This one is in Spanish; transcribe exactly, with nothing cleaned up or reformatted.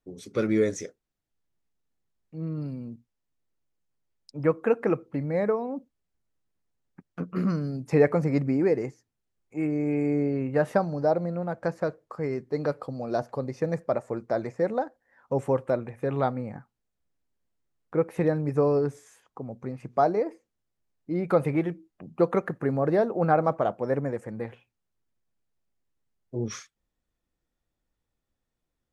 Supervivencia. Mm, yo creo que lo primero sería conseguir víveres. Y ya sea mudarme en una casa que tenga como las condiciones para fortalecerla o fortalecer la mía. Creo que serían mis dos como principales. Y conseguir, yo creo que primordial, un arma para poderme defender. Uf.